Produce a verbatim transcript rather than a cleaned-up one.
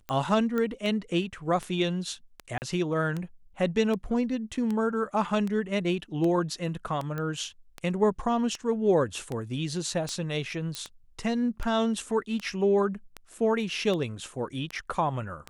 A hundred and eight ruffians, as he learned, had been appointed to murder a hundred and eight lords and commoners, and were promised rewards for these assassinations, ten pounds for each lord, forty shillings for each commoner.